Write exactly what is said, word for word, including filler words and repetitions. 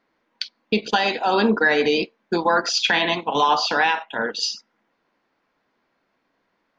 He played Owen Grady, who works training velociraptors.